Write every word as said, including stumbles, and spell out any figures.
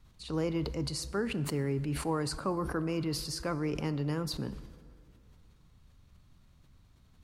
postulated a dispersion theory before his coworker made his discovery and announcement.